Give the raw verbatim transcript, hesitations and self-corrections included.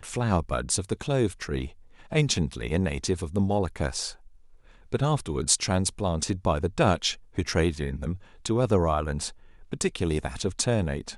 flower buds of the clove tree, anciently a native of the Moluccas, but afterwards transplanted by the Dutch, who traded in them, to other islands, particularly that of Ternate.